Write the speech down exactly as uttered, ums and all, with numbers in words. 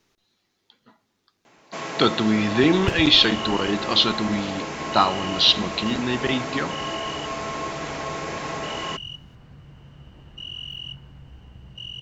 Dydw i ddim eisiau dweud os ydw i dal yn ysmygu neu beidio.